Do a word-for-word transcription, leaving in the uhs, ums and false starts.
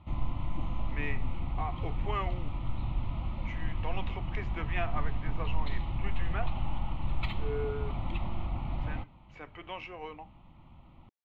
Mais à, au point où tu, ton entreprise devient avec des agents et plus d'humains, euh, c'est un, c'est un peu dangereux, non?